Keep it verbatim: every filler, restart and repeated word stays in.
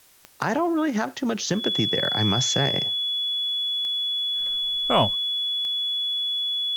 I don't really have too much sympathy there, I must say. Oh.